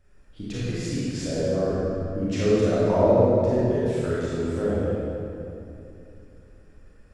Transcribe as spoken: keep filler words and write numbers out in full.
He took his seat beside his mother, who chose out all tidbits for his new friend.